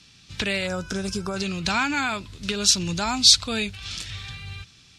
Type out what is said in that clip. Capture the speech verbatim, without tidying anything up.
Pre otprilike godinu dana bila sam u Danskoj.